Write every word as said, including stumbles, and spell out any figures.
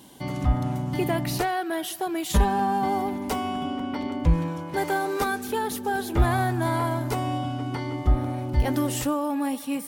Κοίταξέ με στο μισό, με τα μάτια σπασμένα, κι αν το σώμα έχει